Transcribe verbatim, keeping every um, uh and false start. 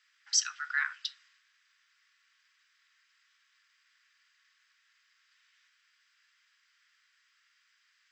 overground.